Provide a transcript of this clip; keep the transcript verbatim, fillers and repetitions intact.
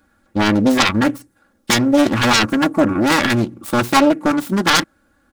Yani bir zahmet kendi hayatını koru ve hani sosyallik konusunda da